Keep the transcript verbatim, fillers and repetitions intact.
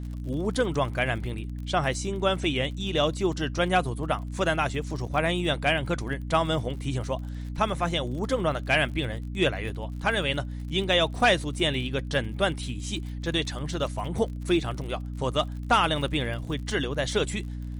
无症状感染病例。上海新冠肺炎医疗救治专家组组长、复旦大学附属华山医院感染科主任张文宏提醒说，他们发现无症状的感染病人越来越多。他认为呢，应该要快速建立一个诊断体系，这对城市的防控非常重要，否则大量的病人会滞留在社区。